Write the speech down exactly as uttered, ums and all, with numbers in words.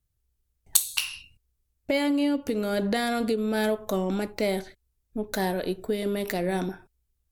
Pe angeo piŋo dano gimaro kongo matek mukato i kwer me karama.